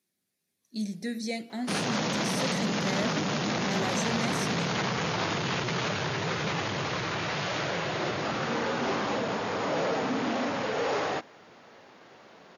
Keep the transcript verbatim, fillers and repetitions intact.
Il devient ensuite secrétaire à la jeunesse du